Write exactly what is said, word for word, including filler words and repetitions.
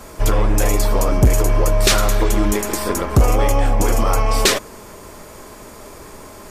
Throw names for a nigga one time for you niggas in the phone with my